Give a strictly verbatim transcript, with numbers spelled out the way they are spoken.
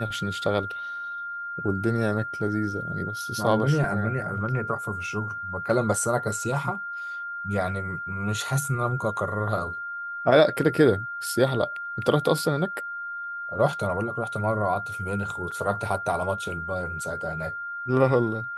عشان نشتغل، والدنيا هناك لذيذة يعني بس ما صعبة المانيا شوية المانيا يعني. المانيا تحفه في الشغل بتكلم، بس انا كسياحه يعني م- مش حاسس ان انا ممكن اكررها قوي. آه لا كده كده السياحة لا. انت رحت اصلا هناك؟ رحت، انا بقول لك رحت مره وقعدت في ميونخ واتفرجت حتى على ماتش البايرن ساعتها هناك. لا والله.